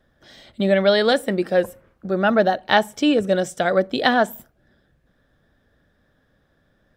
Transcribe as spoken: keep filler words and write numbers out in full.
And you're going to really listen because remember that S T is going to start with the S.